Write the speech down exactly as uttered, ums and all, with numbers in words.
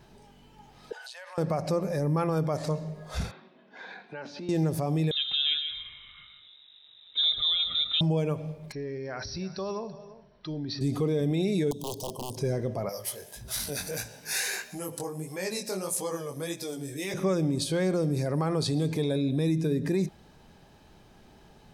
Yerno de pastor, hermano de pastor. Nací en una familia bueno, que así todo tuvo misericordia de mí y hoy puedo estar con ustedes acá parado al frente. No es por mis méritos, no fueron los méritos de mis viejos, de mis suegros, de mis hermanos, sino que el, el mérito de Cristo.